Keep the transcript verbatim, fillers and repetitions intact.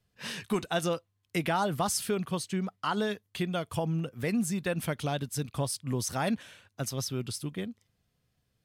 Gut, also egal was für ein Kostüm, alle Kinder kommen, wenn sie denn verkleidet sind, kostenlos rein. Als was würdest du gehen?